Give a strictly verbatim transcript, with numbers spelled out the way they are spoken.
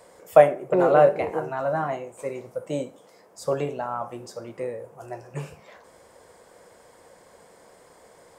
Fine, இப்போ நல்லா இருக்கேன். அதனால தான் சரி இதை பற்றி சொல்லிடலாம் அப்படின்னு சொல்லிட்டு வந்தேன் நான்.